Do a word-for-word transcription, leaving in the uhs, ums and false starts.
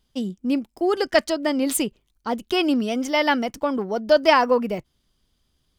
ನಿಮ್ ಕೂದ್ಲು ಕಚ್ಚೋದ್ನ ನಿಲ್ಸಿ. ಅದ್ಕೇ ನಿಮ್ ಎಂಜ್ಲೆಲ್ಲ ಮೆತ್ಕೊಂಡು ಒದ್ದೊದ್ದೆ ಆಗೋಗಿದೆ.